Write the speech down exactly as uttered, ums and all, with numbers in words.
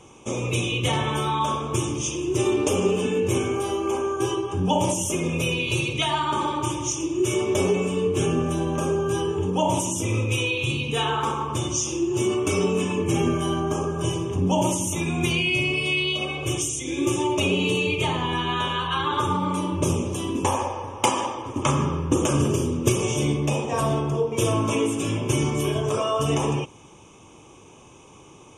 me down, shoot me down, won't shoot me down, shoot me down, won't shoot me down, shoot me down, won't shoot me, shoot me down, shoot me down, put me on his feet, turn around and